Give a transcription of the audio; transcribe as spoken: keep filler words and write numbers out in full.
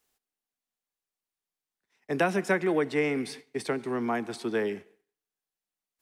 And that's exactly what James is trying to remind us today.